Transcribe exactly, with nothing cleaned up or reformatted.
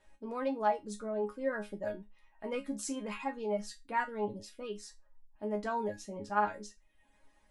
The morning light was growing clearer for them, and they could see the heaviness gathering in his face and the dullness in his eyes.